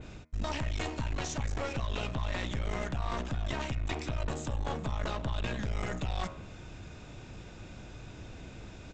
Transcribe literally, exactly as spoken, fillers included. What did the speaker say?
Når helgen nærmer seg, spør alle hva jeg gjør da. Jeg hitter kløden som om hver dag var en lørdag.